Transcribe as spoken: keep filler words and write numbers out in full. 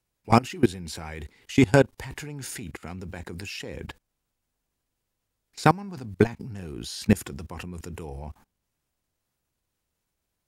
While she was inside, she heard pattering feet round the back of the shed. Someone with a black nose sniffed at the bottom of the door.